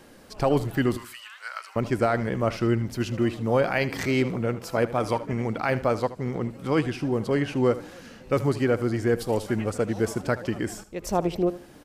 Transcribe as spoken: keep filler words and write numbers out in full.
Tausend Philosophien. Also manche sagen immer schön zwischendurch neu eincremen und dann zwei Paar Socken und ein Paar Socken und solche Schuhe und solche Schuhe. Das muss jeder für sich selbst rausfinden, was da die beste Taktik ist. Jetzt habe ich nur